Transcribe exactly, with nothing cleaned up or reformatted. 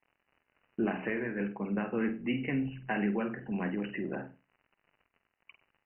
La sede del condado es Dickens, al igual que su mayor ciudad.